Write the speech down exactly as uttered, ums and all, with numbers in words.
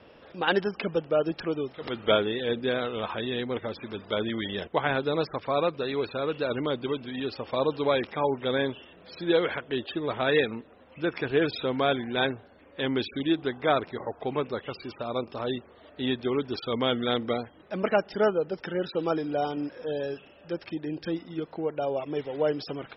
معني dadka badbaaday tiradooda ka badbaaday ee hayay markaasi badbaaday weeyaan waxay hadana safaaradda iyo wasaaradda arrimaha dibadda iyo safaaraddu ay ka howlgaleen sidii ay u xaqiijin lahaayeen dadka reer Somaliland ee mas'uuliyadda gaarka xukuumadda ka sii saaran tahay iyo dawladda Somaliland ba marka tirada dadka reer Somaliland ee dadkii dhintay iyo kuwa dhaawacmayba way misamarka